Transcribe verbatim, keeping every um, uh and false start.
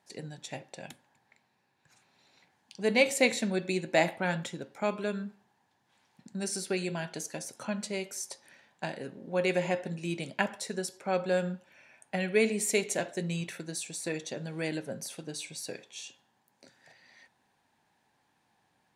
in the chapter. The next section would be the background to the problem. And this is where you might discuss the context, uh, whatever happened leading up to this problem, and it really sets up the need for this research and the relevance for this research.